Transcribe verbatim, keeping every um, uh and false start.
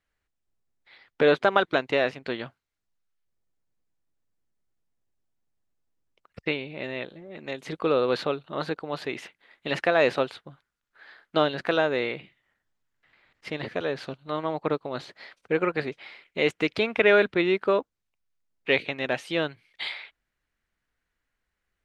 Pero está mal planteada, siento yo. Sí, en el, en el círculo de sol, no sé cómo se dice. En la escala de sol, supongo. No, en la escala de... Sí, en la escala de sol. No, no me acuerdo cómo es. Pero creo que sí. Este, ¿quién creó el periódico Regeneración?